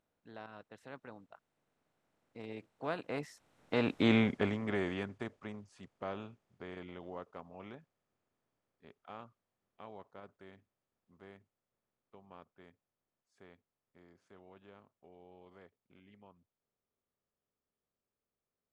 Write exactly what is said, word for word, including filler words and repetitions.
La tercera pregunta. Eh, ¿cuál es el, il- el ingrediente principal del guacamole? Eh, A, aguacate, B, tomate, C, eh, cebolla o D, limón.